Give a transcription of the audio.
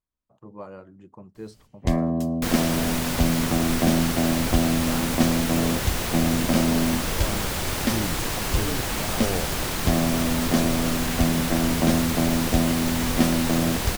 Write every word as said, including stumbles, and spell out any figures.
para o baralho de contexto comparado.